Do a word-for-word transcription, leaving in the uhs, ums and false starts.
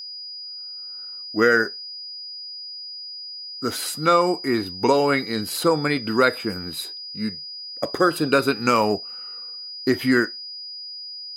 where the snow is blowing in so many directions, you a person doesn't know if you're